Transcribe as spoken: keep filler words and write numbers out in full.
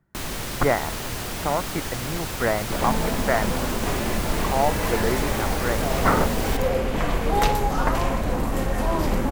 Jazz started a new branch of the family called the Levina branch.